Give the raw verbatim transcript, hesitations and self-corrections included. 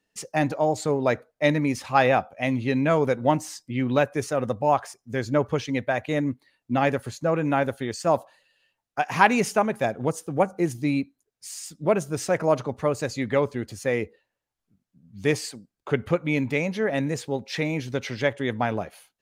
and also like enemies high up. And you know that once you let this out of the box, there's no pushing it back in, neither for Snowden, neither for yourself. Uh, how do you stomach that? What's the, what is the, what is the psychological process you go through to say, this could put me in danger and this will change the trajectory of my life?